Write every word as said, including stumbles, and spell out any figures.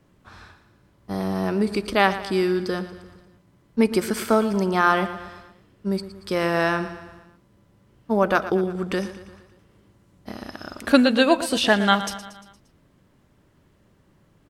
Eh, mycket kräkljud, mycket förföljningar, mycket hårda ord. Eh, Kunde du också känna att